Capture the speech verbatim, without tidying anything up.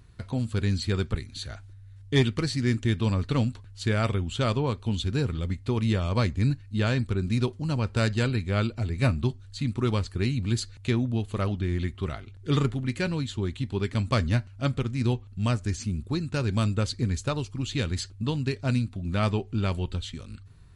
conferencia de prensa. El presidente Donald Trump se ha rehusado a conceder la victoria a Biden y ha emprendido una batalla legal alegando, sin pruebas creíbles, que hubo fraude electoral. El republicano y su equipo de campaña han perdido más de cincuenta demandas en estados cruciales donde han impugnado la votación.